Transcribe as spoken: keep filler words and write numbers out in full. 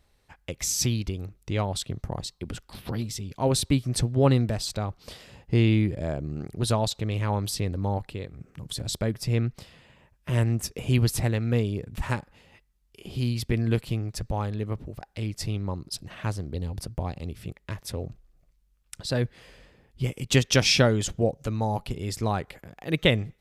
exceeding the asking price. It was crazy. I was speaking to one investor who um, was asking me how I'm seeing the market. Obviously, I spoke to him, and he was telling me that he's been looking to buy in Liverpool for eighteen months and hasn't been able to buy anything at all. So, yeah, it just, just shows what the market is like. And again,